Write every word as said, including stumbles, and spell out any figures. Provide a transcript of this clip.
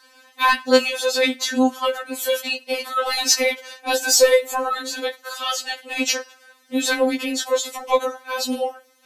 Atlan uses a two hundred fifty acre landscape as the setting for exhibit Cosmic Nature. News and Weekends, Christopher Booker has more.